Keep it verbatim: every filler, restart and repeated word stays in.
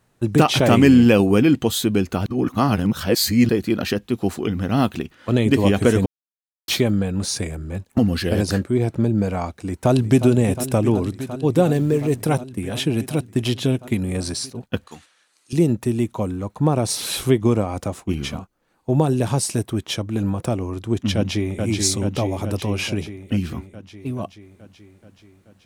Taqta mill-ewwel il-possibilità u l-Karim ħajsil li jiena xettiku fuq il-mirakli. Dik hija x'jemmen mhux se jemmen. Pereżempju wieħed mill-mirakli tal-bidunet tal-Urt u dan hemm ir-ritratti għax ir-ritratti ġiġa kienu jeżistu. L-inti li kollok mara sfigurata f'wiċċa u malli ħaslet wiċċa bl-ilma tal-Urt wiċċa ġie qisu da waħda ta' għoxrin. Iva.